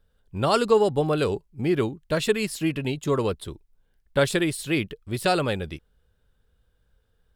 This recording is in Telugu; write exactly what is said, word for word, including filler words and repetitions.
నాలుగవ బొమ్మలో మీరు టషరి స్ట్రీట్ ని చూడవచ్చు, టషరి స్ట్రీట్ విశాలమైనది.